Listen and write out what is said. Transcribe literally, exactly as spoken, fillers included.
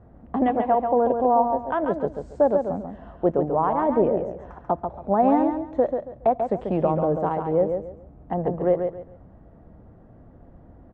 I never held political office. I'm just a citizen with the right ideas, a plan to execute on those ideas, and the grit